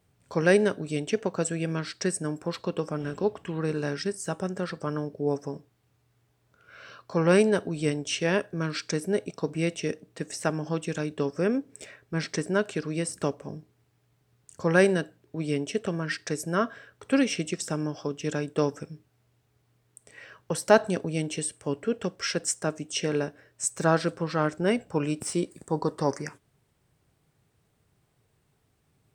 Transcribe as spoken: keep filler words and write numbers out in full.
Kolejne ujęcie pokazuje mężczyznę poszkodowanego, który leży z zabandażowaną głową. Kolejne ujęcie mężczyzny i kobiety w samochodzie rajdowym. Mężczyzna kieruje stopą. Kolejne ujęcie to mężczyzna, który siedzi w samochodzie rajdowym. Ostatnie ujęcie spotu to przedstawiciele Straży Pożarnej, Policji i Pogotowia.